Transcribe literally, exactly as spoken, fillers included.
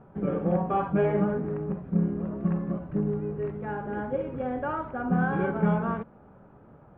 Ne vont pas faire. Le canari vient dans sa main. Le canari